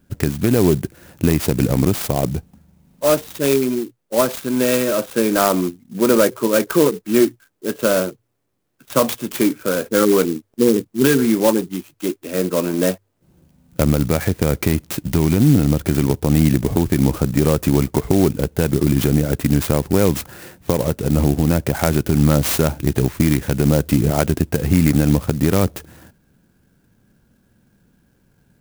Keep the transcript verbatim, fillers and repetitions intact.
كذب لود ليس بالأمر الصعب. I've seen ice in there. I've seen um what do they call? They call it bupe. It's a substitute for heroin. Whatever you wanted, you could get your hands on in there. أما الباحثة كيت دولن من المركز الوطني لبحوث المخدرات والكحول التابع لجامعة نيو ساوث ويلز فرأت أنه هناك حاجة ماسة لتوفير خدمات إعادة التأهيل من المخدرات